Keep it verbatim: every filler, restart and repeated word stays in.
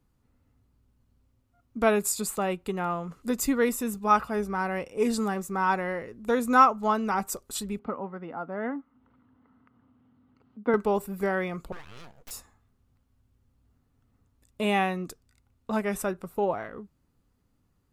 But it's just like, you know, the two races, Black Lives Matter, Asian Lives Matter, there's not one that should be put over the other. They're both very important. And like I said before,